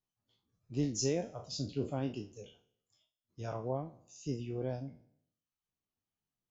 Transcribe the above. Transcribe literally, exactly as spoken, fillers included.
Di Lezzayer aṭas n tlufa i yedder, yeṛwa tid yuran.